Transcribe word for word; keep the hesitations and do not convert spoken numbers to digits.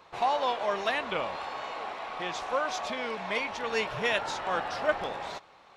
Paulo Orlando, his first two major league hits are triples.